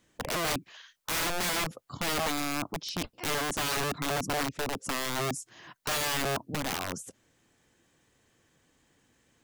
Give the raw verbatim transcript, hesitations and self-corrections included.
like, I love Karma, which she ends on. Karma's one of my favorite songs. Um, what else?